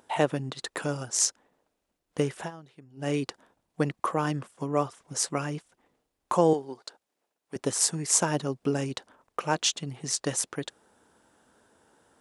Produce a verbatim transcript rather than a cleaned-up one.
heaven did curse. They found him laid, when crime for wrath was rife, cold, with the suicidal blade clutched in his desperate